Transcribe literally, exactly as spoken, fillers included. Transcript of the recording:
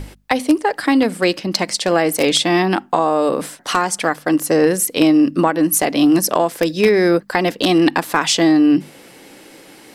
I think that kind of recontextualization of past references in modern settings, or for you, kind of in a fashion